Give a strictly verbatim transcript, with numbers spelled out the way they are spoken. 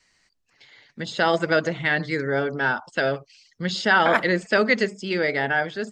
Michelle's about to hand you the roadmap. So, Michelle, it is so good to see you again. I was just